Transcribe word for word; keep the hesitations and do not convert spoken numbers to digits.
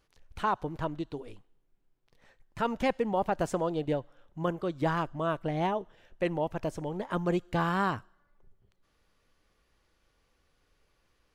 ถ้าผมทำด้วยตัวเองทำแค่เป็นหมอผ่าตัดสมองอย่างเดียวมันก็ยากมากแล้วเป็นหมอผ่าตัดสมองในอเมริกา